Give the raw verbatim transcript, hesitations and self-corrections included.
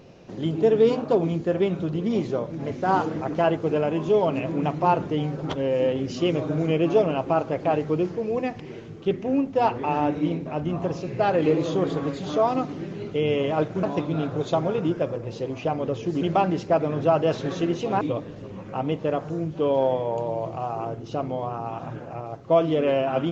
L'intervento, un intervento diviso, metà a carico della Regione, una parte in, eh, insieme Comune e Regione, una parte a carico del Comune, che punta ad, ad intercettare le risorse che ci sono e alcune, quindi incrociamo le dita perché se riusciamo da subito, i bandi scadono già adesso il sedici marzo, a mettere a punto, a, diciamo, a, a cogliere, a